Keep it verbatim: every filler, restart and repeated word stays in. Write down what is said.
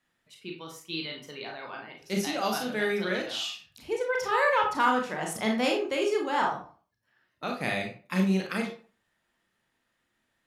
people skied into the other one. I just, Is he also very rich? He's a retired optometrist, and they they do well. Okay. I mean, I